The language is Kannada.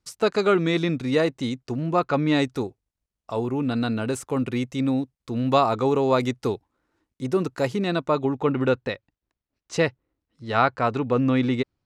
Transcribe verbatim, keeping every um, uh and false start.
ಪುಸ್ತಕಗಳ್ ಮೇಲಿನ್ ರಿಯಾಯ್ತಿ ತುಂಬಾ ಕಮ್ಮಿ ಆಯ್ತು. ಅವ್ರು ನನ್ನ ನಡೆಸ್ಕೊಂಡ್ ರೀತಿನೂ ತುಂಬಾ ಅಗೌರವವಾಗಿತ್ತು. ಇದೊಂದ್ ಕಹಿ ನೆನಪಾಗ್ ಉಳ್ಕೊಂಡ್ಬಿಡತ್ತೆ. ಛೇ, ಯಾಕಾದ್ರೂ ಬಂದ್ನೋ ಇಲ್ಲಿಗೆ.